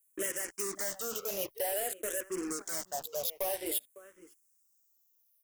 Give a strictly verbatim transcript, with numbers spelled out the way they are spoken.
les activitats organitzades per a biblioteques, dels quals és